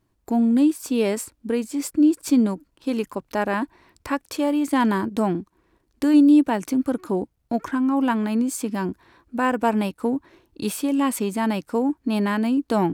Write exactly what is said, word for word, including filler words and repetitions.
गंनै सीएच ब्रैजिस्नि चिनुक हेलिकप्टारा थागथियारि जाना दं, दैनि बाल्थिंफोरखौ अख्राङाव लांनायनि सिगां बार बारनायखौ इसे लासै जानायखौ नेनानै दं।